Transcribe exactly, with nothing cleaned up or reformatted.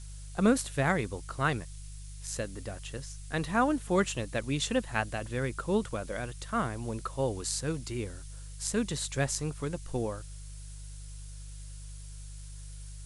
"A most variable climate," said the Duchess, "and how unfortunate that we should have had that very cold weather at a time when coal was so dear, so distressing for the poor."